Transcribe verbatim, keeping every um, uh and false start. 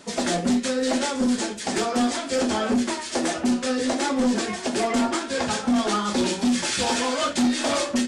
Llora,